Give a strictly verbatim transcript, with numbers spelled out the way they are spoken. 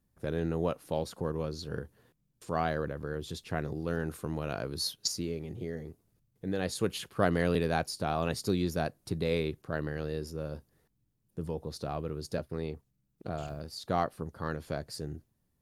I didn't know what false chord was or fry or whatever. I was just trying to learn from what I was seeing and hearing. And then I switched primarily to that style, and I still use that today primarily as the the vocal style, but it was definitely uh, Scott from Carnifex and